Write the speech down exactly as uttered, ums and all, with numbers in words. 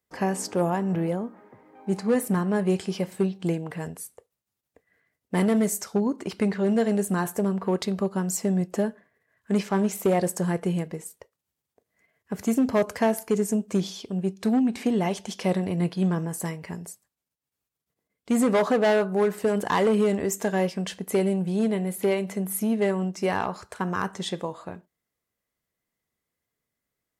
Podcast Raw and Real, wie du als Mama wirklich erfüllt leben kannst. Mein Name ist Ruth, ich bin Gründerin des Mastermom Coaching Programms für Mütter und ich freue mich sehr, dass du heute hier bist. Auf diesem Podcast geht es um dich und wie du mit viel Leichtigkeit und Energie Mama sein kannst. Diese Woche war wohl für uns alle hier in Österreich und speziell in Wien eine sehr intensive und ja auch dramatische Woche.